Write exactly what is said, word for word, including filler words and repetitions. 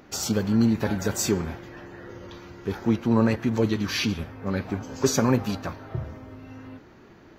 di militarizzazione, per cui tu non hai più voglia di uscire, non hai più... questa non è vita.